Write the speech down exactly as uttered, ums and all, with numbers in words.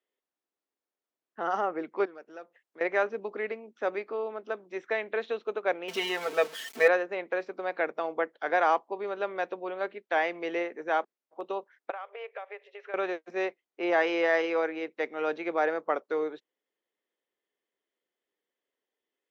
हाँ, हाँ, बिल्कुल मतलब मेरे ख़्याल से बुक रीडिंग सभी को मतलब जिसका इंटरेस्ट है उसको तो करनी ही चाहिए मतलब मेरा जैसे इंटरेस्ट है तो मैं करता हूँ बट अगर आपको भी मतलब मैं तो बोलूँगा कि टाइम मिले जैसे आपको तो पर आप भी एक काफ़ी अच्छी चीज़ कर रहे हो जैसे एआई एआई और ये टेक्नोलॉजी के बारे में पढ़ते हो।